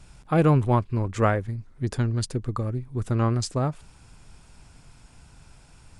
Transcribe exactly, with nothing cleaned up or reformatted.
"I don't want no driving," returned Mister Peggotty, with an honest laugh.